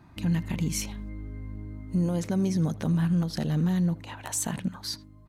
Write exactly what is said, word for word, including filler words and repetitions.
que una caricia. No es lo mismo tomarnos de la mano que abrazarnos.